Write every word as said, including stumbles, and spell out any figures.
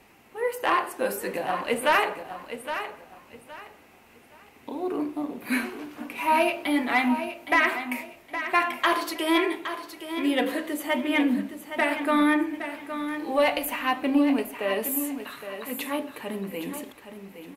Where's that supposed to go? Is that, is that, is that, oh, don't know. Okay, and I'm back, back, back at it again, at it again. I need to put this headband back on, back on. What is happening with this? I tried cutting things, cutting things.